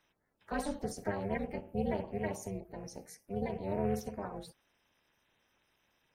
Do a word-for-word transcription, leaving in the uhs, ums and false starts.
Kasuta seda energiat millegi ülesehitamiseks, millegi olulisega alustamiseks.